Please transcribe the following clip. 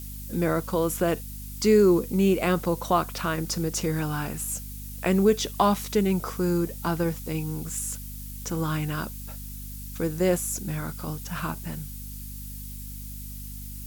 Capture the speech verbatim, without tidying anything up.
miracles that do need ample clock time to materialize, and which often include other things to line up for this miracle to happen.